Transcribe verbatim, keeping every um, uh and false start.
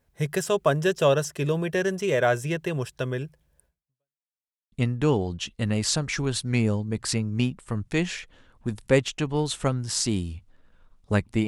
हिक सौ पंज चौरस किलोमीटरनि जी एराज़ीअ ते मुश्तमिल Indulge in a sumptuous meal mixing meat from fish with vegetables from the sea, like the